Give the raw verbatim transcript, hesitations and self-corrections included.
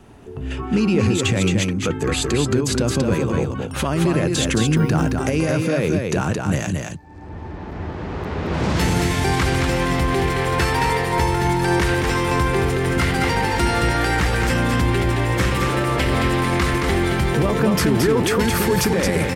Media has changed, but there's still good stuff available. Find it at stream dot a f a dot net. Welcome to Real Truth for Today.